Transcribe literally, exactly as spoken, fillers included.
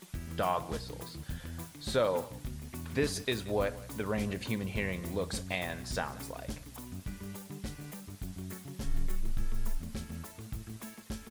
dog whistles. So this is what the range of human hearing looks and sounds like.